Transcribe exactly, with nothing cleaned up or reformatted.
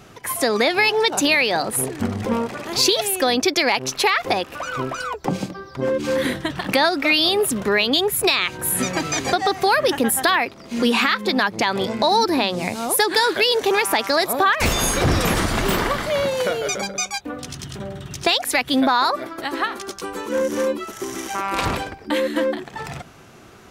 Delivering materials. Chief's going to direct traffic. Go Greens bringing snacks. But before we can start, we have to knock down the old hangar so Go Green can recycle its parts. Thanks, Wrecking Ball.